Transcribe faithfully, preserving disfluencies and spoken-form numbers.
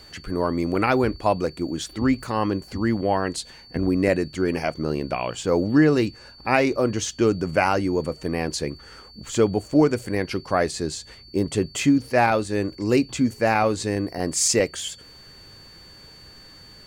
entrepreneur. I mean, when I went public, it was three common, three warrants, and we netted three and a half million dollars. So really, I understood the value of a financing. So before the financial crisis, into two thousand, late two thousand six,